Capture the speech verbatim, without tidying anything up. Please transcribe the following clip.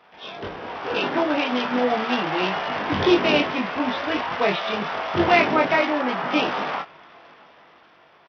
Ignore him, ignore me, Lee. You keep asking Bruce Lee questions. You act like I don't exist.